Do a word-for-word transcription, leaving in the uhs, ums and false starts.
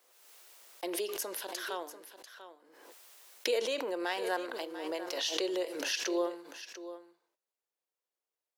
Ein Weg zum Vertrauen. Wir erleben gemeinsam einen Moment der Stille im Sturm.